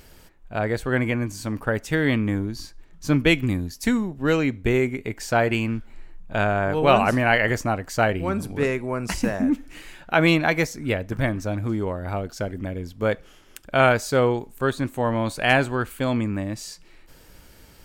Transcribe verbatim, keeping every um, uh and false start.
Uh, I guess we're going to get into some Criterion news. Some big news. Two really big, exciting... Uh, well, well I mean, I, I guess not exciting. One's big, one's sad. I mean, I guess, yeah, it depends on who you are, how exciting that is. But, uh, so, first and foremost, as we're filming this,